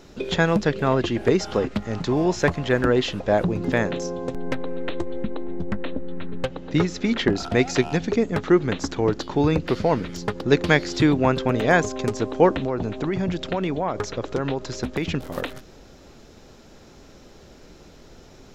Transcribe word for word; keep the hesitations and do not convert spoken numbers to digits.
Channel Technology baseplate and dual second generation batwing fans. These features make significant improvements towards cooling performance. LickMax two one twenty S can support more than three hundred twenty watts of thermal dissipation power.